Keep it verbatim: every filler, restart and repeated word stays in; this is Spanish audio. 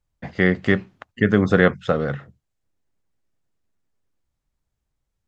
¿Qué, qué, qué te gustaría saber?